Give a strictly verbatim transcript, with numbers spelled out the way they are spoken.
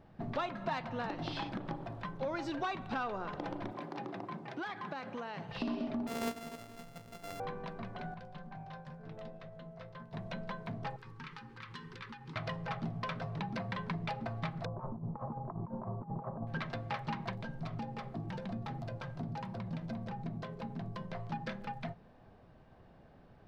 White backlash. Or is it white power? Black backlash.